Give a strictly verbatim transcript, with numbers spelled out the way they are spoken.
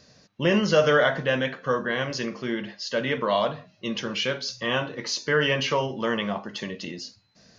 Lynn's other academic programs include study abroad, internships, and experiential learning opportunities.